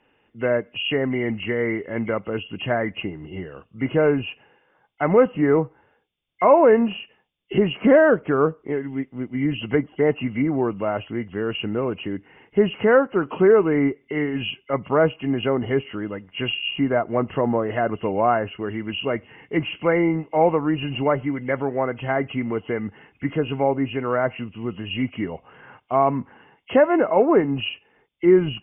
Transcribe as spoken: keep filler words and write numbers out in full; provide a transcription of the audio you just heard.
that Sami and Jay end up as the tag team here. Because I'm with you, Owens, his character, we, we used the big fancy V word last week, verisimilitude. His character clearly is abreast in his own history. Like, just see that one promo he had with Elias where he was, like, explaining all the reasons why he would never want to tag team with him because of all these interactions with Ezekiel. Um, Kevin Owens is